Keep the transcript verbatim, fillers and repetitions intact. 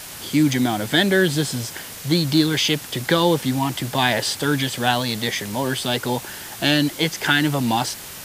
Huge amount of vendors. This is the dealership to go if you want to buy a Sturgis Rally Edition motorcycle, and it's kind of a must